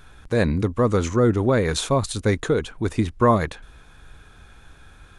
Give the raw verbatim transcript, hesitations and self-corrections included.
Then the brothers rode away as fast as they could with his bride.